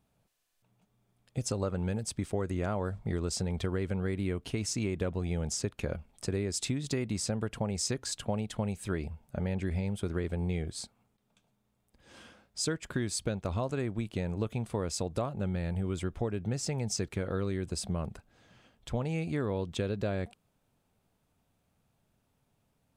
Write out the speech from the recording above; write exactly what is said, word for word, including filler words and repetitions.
It's eleven minutes before the hour. You're listening to Raven Radio K C A W in Sitka. Today is Tuesday, December twenty-sixth, twenty twenty-three. I'm Andrew Hames with Raven News. Search crews spent the holiday weekend looking for a Soldotna man who was reported missing in Sitka earlier this month. twenty-eight-year-old Jedediah